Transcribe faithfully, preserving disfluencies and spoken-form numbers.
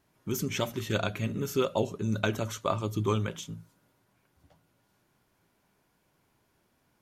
wissenschaftliche Erkenntnisse auch in Alltagssprache zu dolmetschen.